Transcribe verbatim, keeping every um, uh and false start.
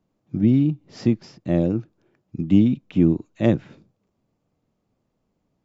V six L D Q F